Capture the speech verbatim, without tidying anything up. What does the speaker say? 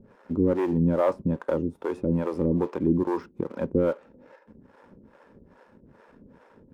говорили не раз, мне кажется. То есть они разработали игрушки. Это